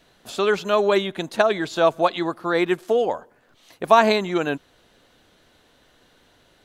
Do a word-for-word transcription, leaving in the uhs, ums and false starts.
So there's no way you can tell yourself what you were created for. If I hand you an